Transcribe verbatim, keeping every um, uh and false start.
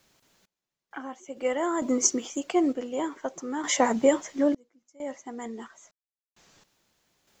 Ɣer taggara, ad d-nesmekti kan belli Faṭma Ceɛbi tlul deg Lezzayer Tamaneɣt.